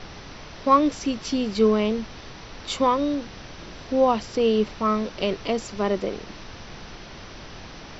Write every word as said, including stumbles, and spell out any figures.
Huang Shiqi Zhuan, Chuang Hua Se Fang, and S Varadhan.